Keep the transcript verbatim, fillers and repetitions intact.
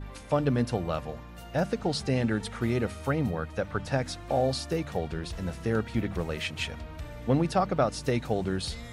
Fundamental level, ethical standards create a framework that protects all stakeholders in the therapeutic relationship. When we talk about stakeholders,